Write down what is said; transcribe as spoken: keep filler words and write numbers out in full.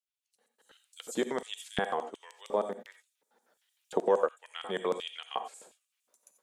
The few of you found who were willing to work were not nearly enough.